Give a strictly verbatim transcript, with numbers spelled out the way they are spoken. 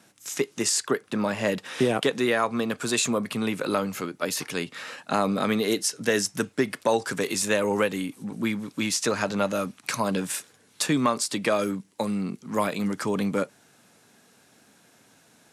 fit this script in my head, yeah. get the album in a position where we can leave it alone for a bit, basically. Um, I mean, it's there's the big bulk of it is there already. We we still had another kind of two months to go on writing and recording, but